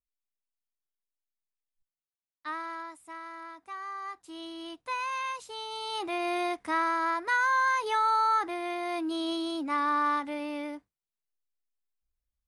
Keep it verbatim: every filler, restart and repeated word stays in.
朝が来て昼から夜になる。